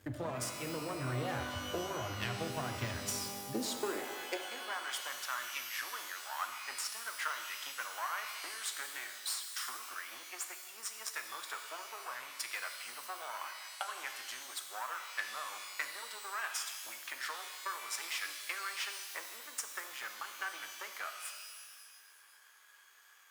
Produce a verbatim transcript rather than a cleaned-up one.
Plus in the Wondery app or on Apple Podcasts. This spring, if you'd rather spend time enjoying your lawn instead of trying to keep it alive, here's good news. TruGreen is the easiest and most affordable way to get a beautiful lawn. All you have to do is water and mow, and they'll do the rest. Weed control, fertilization, aeration, and even some things you might not even think of.